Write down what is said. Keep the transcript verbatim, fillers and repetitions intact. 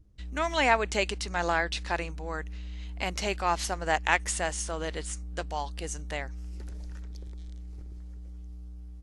Normally I would take it to my large cutting board and take off some of that excess so that it's the bulk isn't there.